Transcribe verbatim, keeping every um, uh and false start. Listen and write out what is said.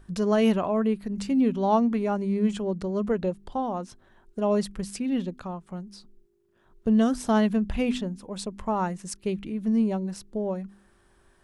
The delay had already continued long beyond the usual deliberative pause that always preceded a conference, but no sign of impatience or surprise escaped even the youngest boy.